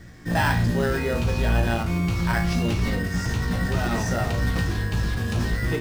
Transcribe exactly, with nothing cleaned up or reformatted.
fact where your vagina actually is. Wow. So.